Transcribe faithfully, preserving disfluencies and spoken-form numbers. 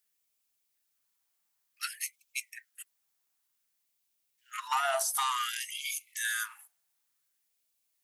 والله يا اسطى، العيد